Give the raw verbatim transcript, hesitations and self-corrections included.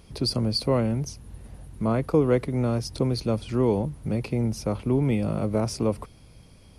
To some historians, Michael recognized Tomislav's rule, making Zachlumia a vassal of Croatia.